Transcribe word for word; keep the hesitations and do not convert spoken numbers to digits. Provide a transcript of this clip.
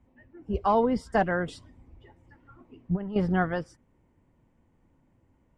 He always stutters when he is nervous.